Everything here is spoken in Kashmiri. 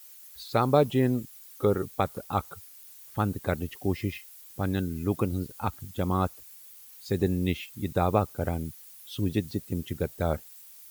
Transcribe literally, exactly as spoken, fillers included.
سامبھاجیَن کٔر پتہٕ اکھ فند کرنٕچ کوٗشش، پننٮ۪ن لوٗکن ہٕنٛز اکھ جماعت سِدھین نِش یہِ داواہ کران سوٗزِتھ زِ تِم چھِ غدار۔